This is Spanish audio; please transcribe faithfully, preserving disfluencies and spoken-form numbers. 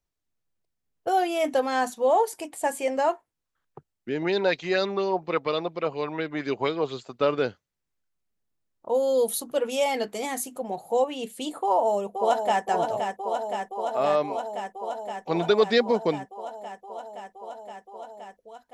Todo bien, Tomás. ¿Vos qué estás haciendo? Bien, bien, aquí ando preparando para jugar mis videojuegos esta tarde. Uf, súper bien. ¿Lo tenés así como hobby fijo o jugás cada tanto? Am, Cuando tengo tiempo, cuando,